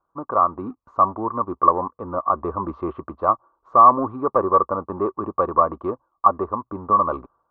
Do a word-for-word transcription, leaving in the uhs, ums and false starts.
ക്രാന്തി സമ്പൂർണ്ണ വിപ്ലവം എന്ന് അദ്ദേഹം വിശേഷിപ്പിച്ച സാമൂഹിക പരിവർത്തനത്തിന്റെ ഒരു പരിപാടിക്ക് അദ്ദേഹം പിന്തുണ നൽകി.